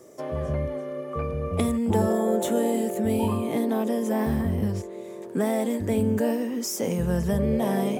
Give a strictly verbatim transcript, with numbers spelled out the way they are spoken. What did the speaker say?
Indulge with me in our desires. Let it linger, savor the night.